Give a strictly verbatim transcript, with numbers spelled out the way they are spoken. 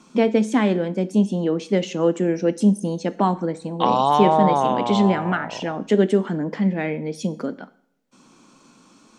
应该在下一轮在进行游戏的时候，就是说进行一些报复的行为、哦、泄愤的行为，这是两码事哦，这个就很能看出来人的性格的。